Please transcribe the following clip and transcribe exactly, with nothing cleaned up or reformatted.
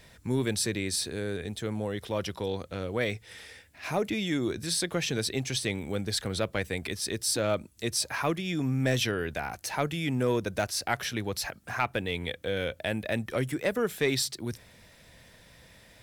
move in cities uh, into a more ecological uh, way. How do you? This is a question that's interesting when this comes up. I think it's it's uh, it's how do you measure that? How do you know that that's actually what's ha- happening? Uh, and and are you ever faced with